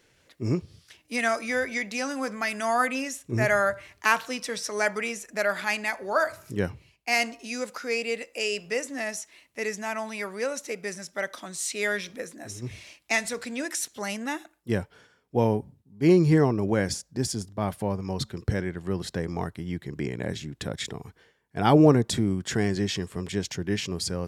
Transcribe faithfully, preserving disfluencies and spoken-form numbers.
Mm-hmm. You know, you're you're dealing with minorities mm-hmm. that are athletes or celebrities that are high net worth. Yeah. And you have created a business that is not only a real estate business, but a concierge business. Mm-hmm. And so can you explain that? Yeah. Well, being here on the West, this is by far the most competitive real estate market you can be in, as you touched on. And I wanted to transition from just traditional sales